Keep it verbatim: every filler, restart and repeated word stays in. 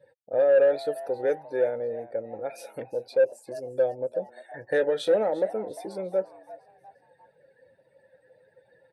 اه ريال شفته بجد، يعني كان من احسن ماتشات السيزون ده عامة. هي برشلونة عامة السيزون ده